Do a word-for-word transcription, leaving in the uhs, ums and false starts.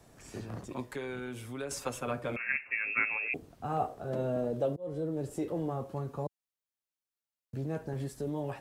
C'est gentil. Donc euh, je vous laisse face à la caméra. Ah, euh, d'abord je remercie Omma point com. بيناتنا justement